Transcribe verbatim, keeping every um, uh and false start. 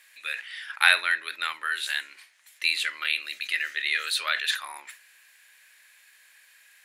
But I learned with numbers, and these are mainly beginner videos, so I just call them